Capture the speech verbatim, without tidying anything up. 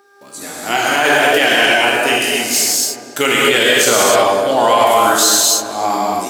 Yeah, I, I, again, I think he's going to get uh, more offers. Um,